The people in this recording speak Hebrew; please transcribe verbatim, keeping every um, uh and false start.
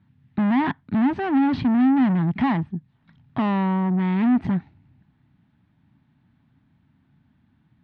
מה, מה זה אומר שינוי מהמרכז? או מהאמצע?